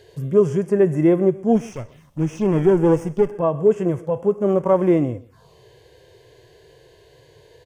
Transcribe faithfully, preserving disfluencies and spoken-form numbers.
сбил жителя деревни Пуща. Мужчина вел велосипед по обочине в попутном направлении.